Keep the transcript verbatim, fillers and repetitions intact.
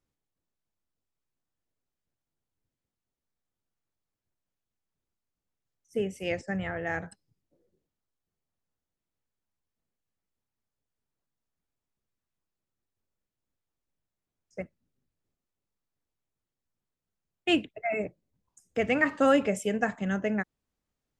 Sí, sí, eso ni hablar. Sí, sí, que, que tengas todo y que sientas que no tengas